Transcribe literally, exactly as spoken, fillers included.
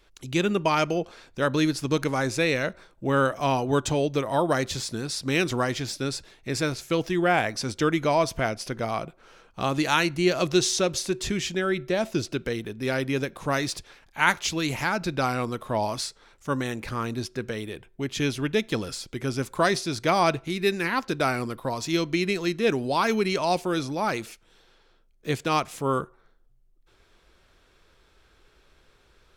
You get in the Bible, there I believe it's the book of Isaiah, where uh, we're told that our righteousness, man's righteousness, is as filthy rags, as dirty gauze pads to God. Uh, the idea of the substitutionary death is debated. The idea that Christ actually had to die on the cross for mankind is debated, which is ridiculous, because if Christ is God, he didn't have to die on the cross. He obediently did. Why would he offer his life if not for